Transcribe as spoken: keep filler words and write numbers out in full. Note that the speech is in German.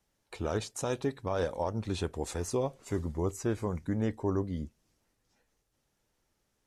Gleichzeitig war er ordentlicher Professor für Geburtshilfe und Gynäkologie.